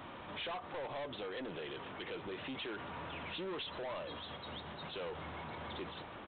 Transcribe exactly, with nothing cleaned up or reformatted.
ShockPro hubs are innovative because they feature fewer splines. So it's